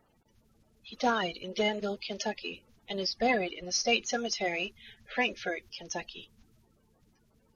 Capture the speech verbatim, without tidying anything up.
He died in Danville, Kentucky, and is buried in the State Cemetery, Frankfort, Kentucky.